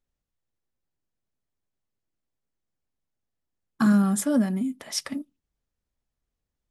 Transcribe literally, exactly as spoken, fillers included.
ああ、そうだね。確かに。